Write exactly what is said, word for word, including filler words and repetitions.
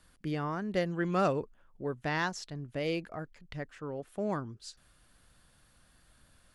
Beyond and remote were vast and vague architectural forms.